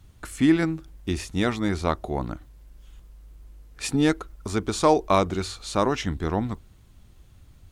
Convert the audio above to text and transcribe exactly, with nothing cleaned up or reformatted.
Кфилин и снежные законы. Снег записал адрес сорочьим пером на